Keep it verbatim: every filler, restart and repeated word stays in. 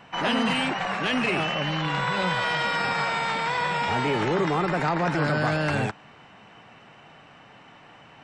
நன்றி நன்றி. அது ஒரு மானத்தை காப்பாற்றி விட்டப்பா.